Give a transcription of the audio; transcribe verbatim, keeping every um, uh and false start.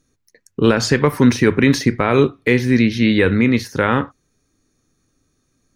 La seva funció principal és dirigir i administrar